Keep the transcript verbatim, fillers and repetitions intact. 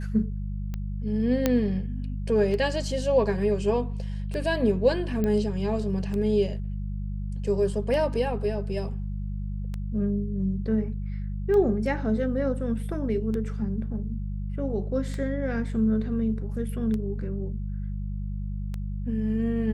嗯，对，但是其实我感觉有时候，就算你问他们想要什么，他们也就会说不要不要不要不要。嗯，对，因为我们家好像没有这种送礼物的传统，就我过生日啊什么的，他们也不会送礼物给我。嗯。